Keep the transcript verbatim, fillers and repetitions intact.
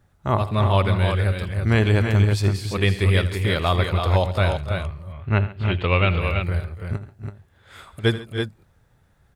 Ja, att man har den möjligheten. Möjligheten, precis. Och det är inte helt fel. Alla kommer inte hata en. Nej. Sluta vara vänner. Och det, det